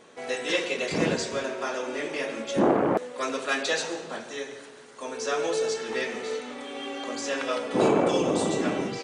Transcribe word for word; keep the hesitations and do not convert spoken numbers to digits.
El día que dejé la escuela para unirme a luchar, cuando Francesco partió, comenzamos a escribirnos, conserva todos sus cartas.